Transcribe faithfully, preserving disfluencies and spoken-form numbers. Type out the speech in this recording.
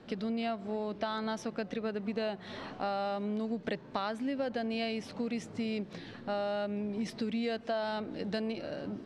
Македонија во таа насока треба да биде а, многу предпазлива, да не ја искористи а, историјата, да не,